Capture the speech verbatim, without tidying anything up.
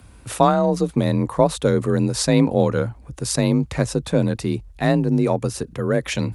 Files of men crossed over in the same order, with the same taciturnity, and in the opposite direction.